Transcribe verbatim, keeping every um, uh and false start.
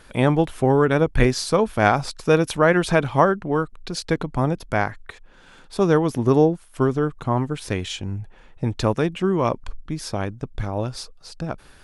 ambled forward at a pace so fast that its riders had hard work to stick upon its back, so there was little further conversation until they drew up beside the palace step.